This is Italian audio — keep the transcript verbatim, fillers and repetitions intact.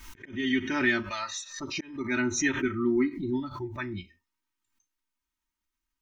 di aiutare Abbas facendo garanzia per lui in una compagnia.